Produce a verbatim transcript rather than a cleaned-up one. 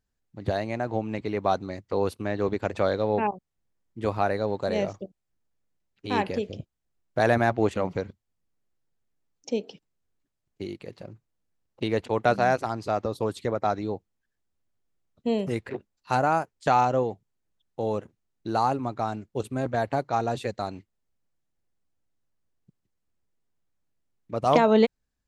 जाएंगे ना घूमने के लिए बाद में, तो उसमें जो भी खर्चा होएगा वो हाँ। जो हारेगा वो करेगा। यस। हाँ ठीक है ठीक फिर, है। पहले मैं पूछ रहा हूँ हम्म, फिर। ठीक है। ठीक है चल। ठीक है, छोटा सा है, आसान सा, तो सोच के बता दियो। हम्म। एक हरा चारों और लाल मकान, उसमें बैठा काला शैतान। बताओ। क्या बोले?